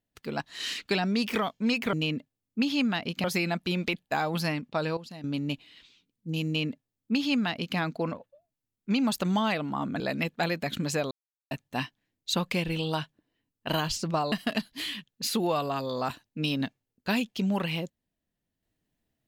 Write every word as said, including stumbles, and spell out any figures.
Kyllä, kyllä mikro, mikro, niin mihin mä ikään siinä pimpittää usein, paljon useammin, niin, niin, niin mihin mä ikään kuin, millaista maailmaa meille, niin välitäänkö me sellaista, että sokerilla, rasvalla, suolalla, niin kaikki murheet